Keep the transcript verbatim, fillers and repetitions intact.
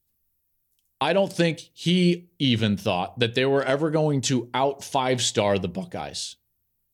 I don't think he even thought that they were ever going to out five-star the Buckeyes.